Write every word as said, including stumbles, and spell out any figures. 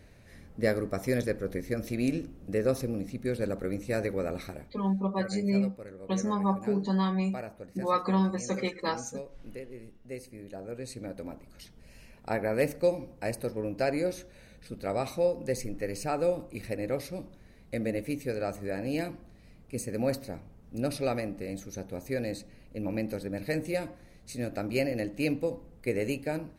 de agrupaciones de protección civil de doce municipios de la provincia de Guadalajara. Którą prowadzili rozmowa półtonami, była grą wysokiej klasy. De desfibriladores semiautomáticos. Agradezco a estos voluntarios su trabajo desinteresado y generoso en beneficio de la ciudadanía, que se demuestra no solamente en sus actuaciones en momentos de emergencia, sino también en el tiempo que dedican